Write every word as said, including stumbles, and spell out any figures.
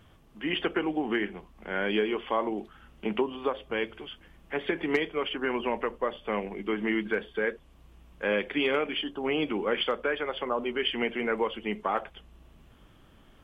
vista pelo governo. É, e aí eu falo em todos os aspectos. Recentemente nós tivemos uma preocupação em dois mil e dezessete, é, criando, instituindo a Estratégia Nacional de Investimento em Negócios de Impacto.